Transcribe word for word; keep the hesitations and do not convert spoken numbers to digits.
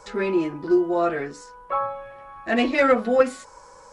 Mediterranean blue waters, and I hear a voice